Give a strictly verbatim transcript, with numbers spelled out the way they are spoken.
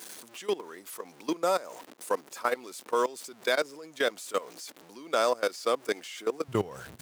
Jewelry from Blue Nile. From timeless pearls to dazzling gemstones, Blue Nile has something she'll adore.